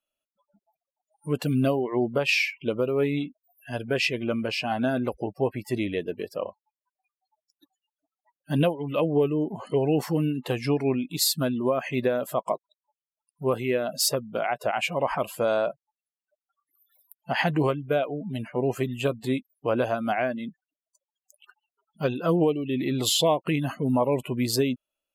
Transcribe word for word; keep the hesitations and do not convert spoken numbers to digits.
وتم نوع و بەش لەبەرەوەی هەر بەشێک لەم بەشانە لە قوپۆپی تری لێ دەبێتەوە. النوع الأول حروف تجر الاسم الواحد فقط وهي سبعة عشر حرفا، أحدها الباء من حروف الجر ولها معان. الأول للإلصاق نحو مررت بزيد